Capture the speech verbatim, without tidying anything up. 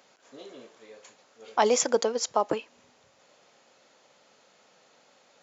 алиса готовит с папой